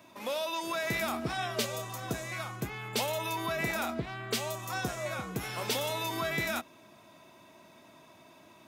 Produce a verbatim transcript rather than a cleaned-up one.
I'm all the way up. All the way up. I'm all the way up.